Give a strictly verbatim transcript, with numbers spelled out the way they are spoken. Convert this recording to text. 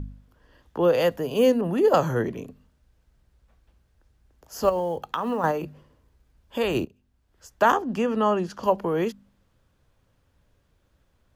But at the end, we are hurting. So I'm like, hey, stop giving all these corporations